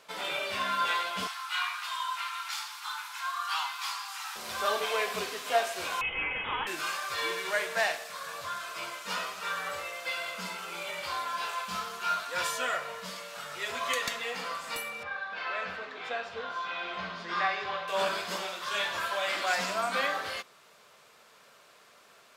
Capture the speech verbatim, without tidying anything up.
Tell them we're waiting for the contestants. We'll be right back. Yes, sir. Yeah, we getting in there. Waiting for the contestants. See, now you want to throw everything in the gym before anybody, you know what I mean?